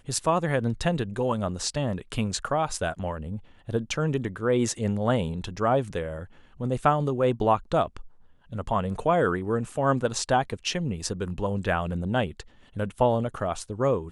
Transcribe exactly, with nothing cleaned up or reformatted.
His father had intended going on the stand at King's Cross that morning and had turned into Gray's Inn Lane to drive there when they found the way blocked up, and upon inquiry were informed that a stack of chimneys had been blown down in the night and had fallen across the road.